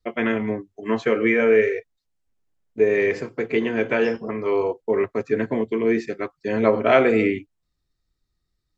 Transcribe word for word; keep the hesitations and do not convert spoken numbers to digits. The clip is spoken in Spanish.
la pena del mundo. Uno se olvida de, de esos pequeños detalles cuando, por las cuestiones, como tú lo dices, las cuestiones laborales y,